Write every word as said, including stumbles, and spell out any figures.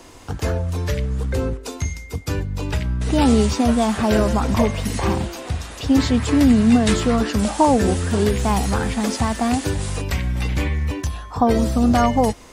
店里现在还有网购品牌，平时居民们需要什么货物，可以在网上下单，货物送到后